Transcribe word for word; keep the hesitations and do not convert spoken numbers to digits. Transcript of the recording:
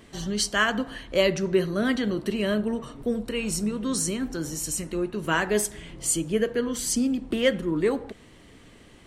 No estado é a de Uberlândia, no Triângulo, com três mil duzentas e sessenta e oito vagas, seguida pelo Cine Pedro Leopoldo.